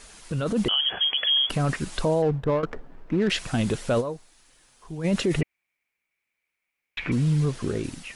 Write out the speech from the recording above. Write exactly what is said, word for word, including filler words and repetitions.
Another day encountered a tall, dark, fierce kind of fellow, who answered his scream of rage.